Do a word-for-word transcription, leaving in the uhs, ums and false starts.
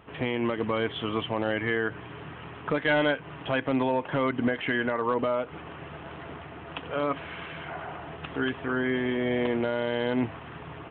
fifteen megabytes. There's this one right here. Click on it, type in the little code to make sure you're not a robot. F three three nine